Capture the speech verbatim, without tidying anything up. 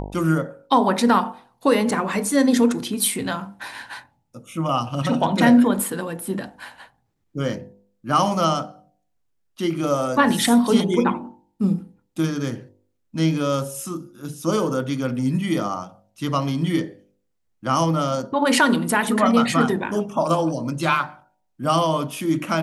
就是哦，我知道《霍元甲》，我还记得那首主题曲呢，是吧？是黄沾对作词的，我记得对，然后呢，这个《万里山河永不倒》。嗯，对对对，那个四呃所有的这个邻居啊，街坊邻居，然后呢，都会上你们家去吃完看电视，对晚饭都吧？跑到我们家，然后去看。